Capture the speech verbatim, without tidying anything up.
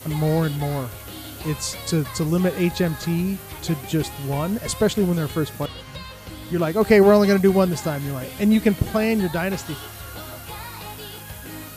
more and more. It's to, to limit H M T to just one, especially when they're first playing. You're like, okay, we're only going to do one this time. You're like, and you can plan your dynasty.